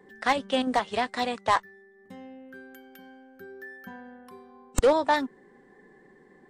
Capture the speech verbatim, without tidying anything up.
会見が開かれた。同番